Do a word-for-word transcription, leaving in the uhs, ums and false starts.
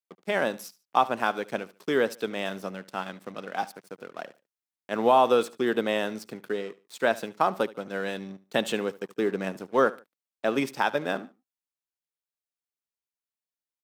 parents often have the kind of clearest demands on their time from other aspects of their life. And while those clear demands can create stress and conflict when they're in tension with the clear demands of work, at least having them